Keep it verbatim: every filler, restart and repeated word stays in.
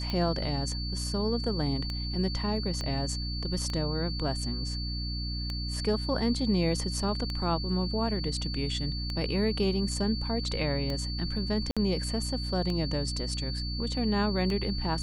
hailed as the soul of the land and the tigress as the bestower of blessings. Skillful engineers had solved the problem of water distribution by irrigating sun-parched areas and preventing the excessive flooding of those districts, which are now rendered impassable